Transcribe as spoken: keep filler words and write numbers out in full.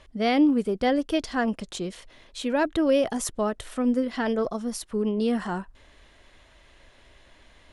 Then, with a delicate handkerchief, she rubbed away a spot from the handle of a spoon near her.